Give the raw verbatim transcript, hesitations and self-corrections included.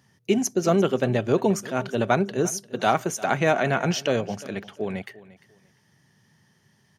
Insbesondere wenn der Wirkungsgrad relevant ist, bedarf es daher einer Ansteuerungselektronik.